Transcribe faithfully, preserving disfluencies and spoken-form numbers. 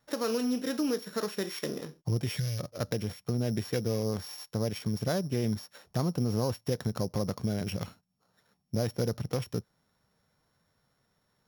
Этого, ну, не придумается хорошее решение. Вот еще, опять же, вспоминая беседу с товарищем из Riot Games, там это называлось Technical Product Manager. Да, история про то, что